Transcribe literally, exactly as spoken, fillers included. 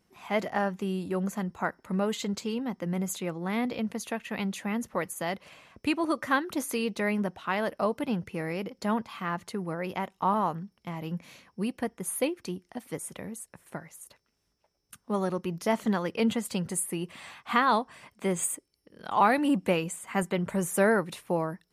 Head of the Yongsan Park promotion team at the Ministry of Land, Infrastructure and Transport said people who come to see during the pilot opening period don't have to worry at all, adding, "We put the safety of visitors first." Well, it'll be definitely interesting to see how this army base has been preserved for